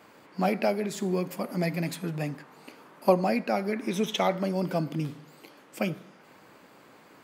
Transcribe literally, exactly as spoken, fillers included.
My target is to work for American Express Bank, or my target is to start my own company. Fine.